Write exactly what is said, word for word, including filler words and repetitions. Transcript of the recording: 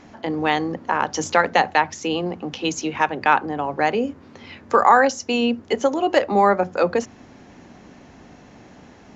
and when uh, to start that vaccine in case you haven't gotten it already. For R S V, it's a little bit more of a focus